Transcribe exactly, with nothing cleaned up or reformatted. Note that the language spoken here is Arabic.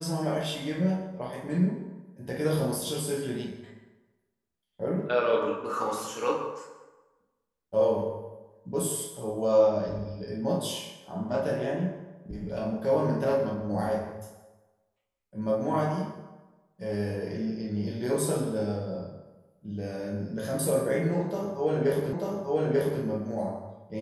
مثلا ما عرفش يجيبها راحت منه، انت كده خمستاشر صفر ليك. حلو. يا راجل بخمستاشرات. اه بص، هو ال- الماتش عامة يعني بيبقى مكون من ثلاث مجموعات. المجموعة دي آه، ال- اللي اللي يوصل ل ل خمسة وأربعين نقطة هو اللي بياخد النقطة، هو اللي بياخد المجموعة. يعني